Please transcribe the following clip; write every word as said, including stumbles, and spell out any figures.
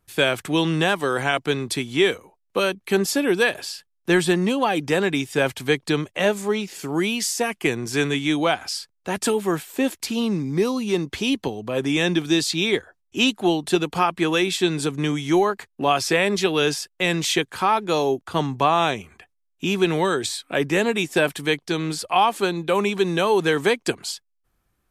theft will never happen to you. But consider this. There's a new identity theft victim every three seconds in the U S That's over fifteen million people by the end of this year, equal to the populations of New York, Los Angeles, and Chicago combined. Even worse, identity theft victims often don't even know they're victims.